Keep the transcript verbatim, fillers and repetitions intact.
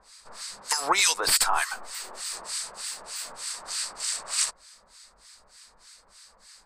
For real this time.